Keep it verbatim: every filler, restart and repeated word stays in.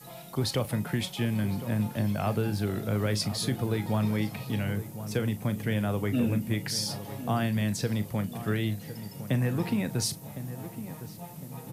Gustav and Christian and, and, and others are, are racing Super League one week, you know, seventy point three another week, mm. Olympics, Ironman seventy point three, and they're looking at this